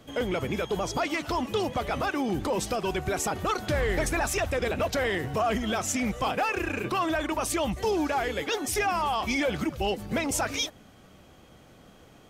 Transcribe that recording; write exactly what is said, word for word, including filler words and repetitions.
En la avenida Tomás Valle con Tupac Amaru, costado de Plaza Norte, desde las siete de la noche. Baila sin parar con la agrupación Pura Elegancia y el grupo Mensajito.